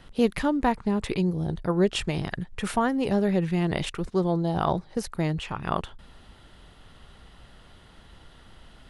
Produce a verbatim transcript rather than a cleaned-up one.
He had come back now to England, a rich man, to find the other had vanished with little Nell, his grandchild.